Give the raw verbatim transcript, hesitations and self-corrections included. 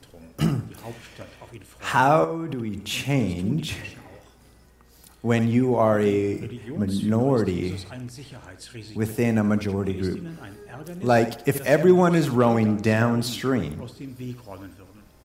How do we change when you are a minority within a majority group? Like, if everyone is rowing downstream,